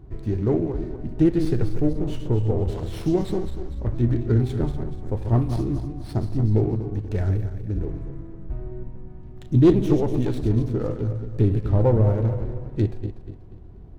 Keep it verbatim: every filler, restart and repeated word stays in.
Dialog, i det det sætter fokus på vores ressourcer og det vi ønsker for fremtiden, samt de mål vi gerne vil nå. I nitten toogfirs gennemførte David Copperrider et, et